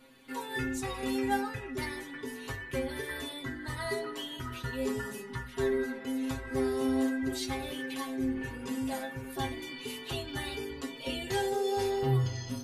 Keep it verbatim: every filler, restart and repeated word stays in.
ใจร้องดังเกินมามีเพียงหนึ่งครั้งลองใช้ครั้งหนึ่งกับฝันให้มันได้รู้